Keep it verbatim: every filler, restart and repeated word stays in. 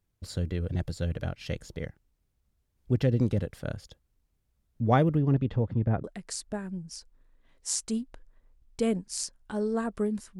also do an episode about Shakespeare, which I didn't get at first. Why would we want to be talking about... Expands. Steep, dense, a labyrinth